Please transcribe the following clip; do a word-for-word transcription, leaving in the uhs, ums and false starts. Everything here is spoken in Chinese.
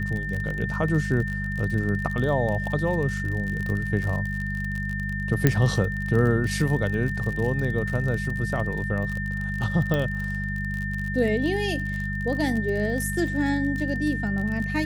重一点，感觉它就是呃就是打料啊花椒的使用也都是非常就非常狠，就是师傅感觉很多那个川菜师傅下手都非常狠。对，因为我感觉四川这个地方的话，它